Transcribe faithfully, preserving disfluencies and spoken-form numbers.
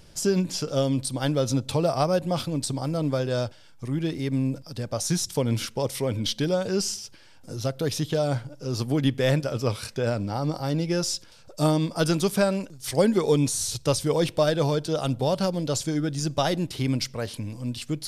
sind. Ähm, zum einen, weil sie eine tolle Arbeit machen und zum anderen, weil der Rüde eben der Bassist von den Sportfreunden Stiller ist. Sagt euch sicher sowohl die Band als auch der Name einiges. Ähm, also insofern freuen wir uns, dass wir euch beide heute an Bord haben und dass wir über diese beiden Themen sprechen. Und ich würde